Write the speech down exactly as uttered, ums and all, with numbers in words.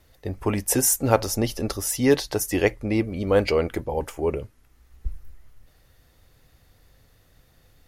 Den Polizisten hat es nicht interessiert, dass direkt neben ihm ein Joint gebaut wurde.